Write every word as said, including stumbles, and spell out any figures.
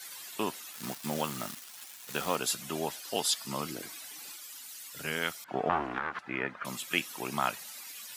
upp mot molnen och det hördes ett dovt åskmuller. Rök och ånga steg från sprickor i mark.